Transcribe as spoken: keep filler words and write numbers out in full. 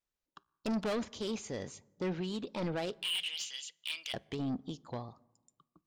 In both cases, the read and write addresses end up being equal.